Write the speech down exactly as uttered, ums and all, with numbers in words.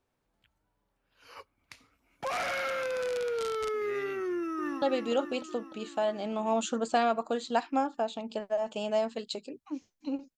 طيب بيروح بيطلب بيف، لانه هو مشهور، بس انا ما باكلش لحمه فعشان كده هتلاقيني دايما في التشيكن.